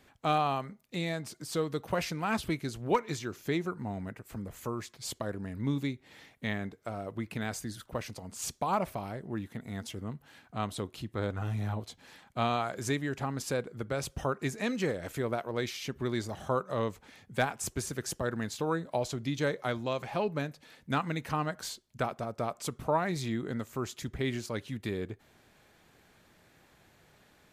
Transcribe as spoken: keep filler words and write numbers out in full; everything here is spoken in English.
Um, and so the question last week is, what is your favorite moment from the first Spider-Man movie? And uh, we can ask these questions on Spotify, where you can answer them. Um, so keep an eye out. Uh, Xavier Thomas said, the best part is M J. I feel that relationship really is the heart of that specific Spider-Man story. Also, D J, I love Hellbent. Not many comics, dot, dot, dot, surprise you in the first two pages like you did.